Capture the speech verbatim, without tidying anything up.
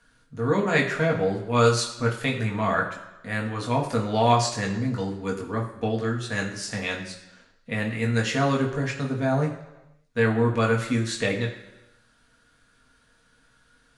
The road I traveled was but faintly marked, and was often lost and mingled with rough boulders and sands, and in the shallow depression of the valley there were but a few stagnant